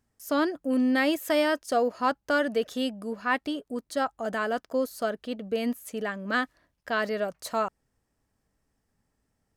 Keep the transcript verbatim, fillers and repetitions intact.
सन् उन्नाइस सय चौहत्तरदेखि गुवाहाटी उच्च अदालतको सर्किट बेन्च सिलाङमा कार्यरत छ।